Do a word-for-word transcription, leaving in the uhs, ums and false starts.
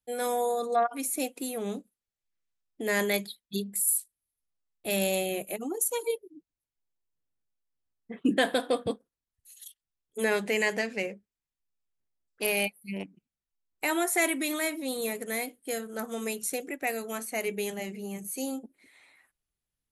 no Love cento e um, na Netflix. É, é uma série. Não, não tem nada a ver. É, é uma série bem levinha, né? Que eu normalmente sempre pego alguma série bem levinha assim.